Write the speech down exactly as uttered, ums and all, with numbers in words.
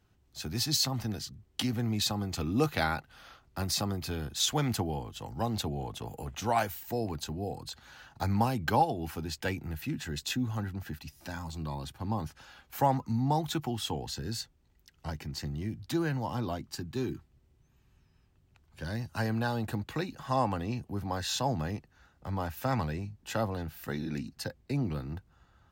So this is something that's given me something to look at and something to swim towards or run towards or, or drive forward towards. And my goal for this date in the future is two hundred fifty thousand dollars per month from multiple sources. I continue doing what I like to do. Okay, I am now in complete harmony with my soulmate and my family, traveling freely to England